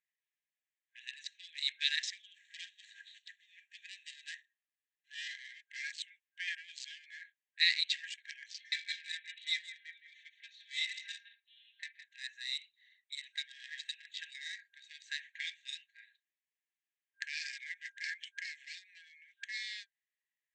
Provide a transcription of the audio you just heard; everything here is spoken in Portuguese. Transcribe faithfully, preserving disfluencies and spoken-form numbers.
E parece um grandão, né? É, parece um peruzão, né? É, e tipo, eu, eu lembro que eu, eu, eu fui pra Suíça um tempo atrás aí, e ele tava num restaurante lá, o pessoal sai de cavalo, cara. Caramba, cara, no cavalo não, nunca.